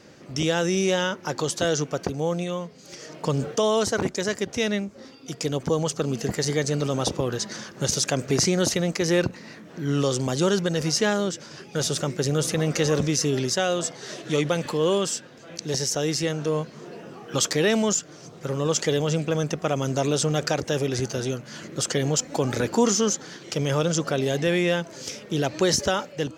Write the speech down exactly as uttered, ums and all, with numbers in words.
día a día a costa de su patrimonio, con toda esa riqueza que tienen y que no podemos permitir que sigan siendo los más pobres. Nuestros campesinos tienen que ser los mayores beneficiados, nuestros campesinos tienen que ser visibilizados y hoy Banco dos les está diciendo, los queremos, pero no los queremos simplemente para mandarles una carta de felicitación, los queremos con recursos que mejoren su calidad de vida y la apuesta del